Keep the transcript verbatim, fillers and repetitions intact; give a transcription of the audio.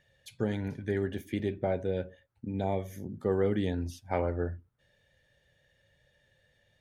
spring they were defeated by the Novgorodians, however.